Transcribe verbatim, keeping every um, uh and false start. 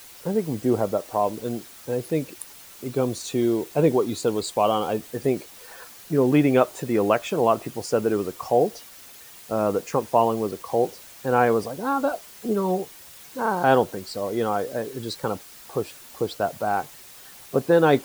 I think we do have that problem, and, and I think it comes to, I think what you said was spot on. I, I think, you know, leading up to the election, a lot of people said that it was a cult, uh, that Trump following was a cult, and I was like, ah, that, you know, ah, I don't think so. You know, I, I just kind of pushed pushed that back. But then I,